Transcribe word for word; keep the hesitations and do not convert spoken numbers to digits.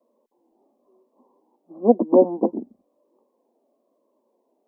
Звук бомбы.